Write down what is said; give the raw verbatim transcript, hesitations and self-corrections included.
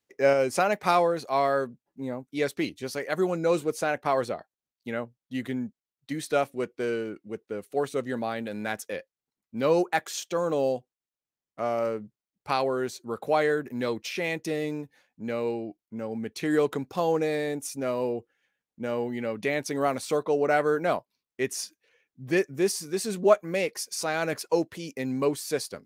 uh, sonic powers are, you know, E S P. Just like everyone knows what sonic powers are. You know, you can do stuff with the with the force of your mind, and that's it. No external uh, powers required. No chanting. No no material components. No no you know dancing around a circle. Whatever. No, it's th this this is what makes psionics O P in most systems.